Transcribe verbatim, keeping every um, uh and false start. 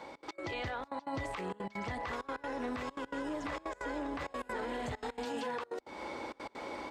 It always seems like part of me is missing, baby.